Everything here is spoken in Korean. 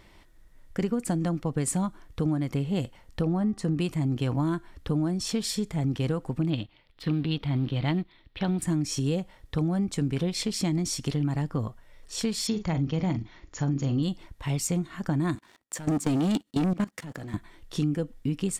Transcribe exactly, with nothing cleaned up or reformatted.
그리고 전동법에서 동원에 대해 동원 준비 단계와 동원 실시 단계로 구분해 준비 단계란 평상시에 동원 준비를 실시하는 시기를 말하고 실시 단계란 전쟁이 발생하거나 전쟁이 임박하거나 긴급 위기